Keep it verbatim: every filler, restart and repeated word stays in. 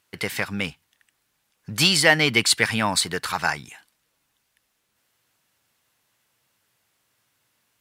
était fermée. Dix années d'expérience et de travail.